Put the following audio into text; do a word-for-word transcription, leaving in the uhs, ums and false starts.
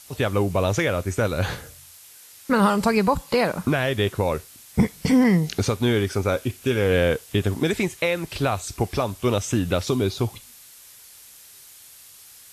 så jävla obalanserat istället. Men har de tagit bort det då? Nej, det är kvar. Så att nu är det liksom så här ytterligare irritation. Men det finns en klass på plantornas sida som är så